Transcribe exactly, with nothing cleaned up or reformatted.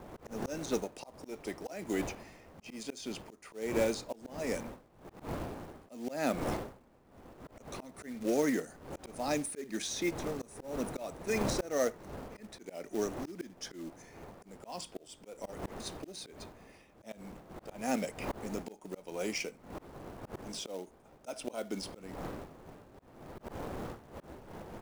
In the lens of apocalyptic language, Jesus is portrayed as a lion, a lamb, a conquering warrior, a divine figure seated on the throne of God. Things that are hinted at or alluded to in the Gospels, but are explicit and dynamic in the book of Revelation. And so that's why I've been spending